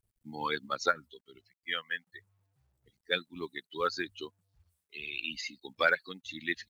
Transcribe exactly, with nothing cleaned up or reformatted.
es más alto, pero efectivamente el cálculo que tú has hecho, eh, y si comparas con Chile,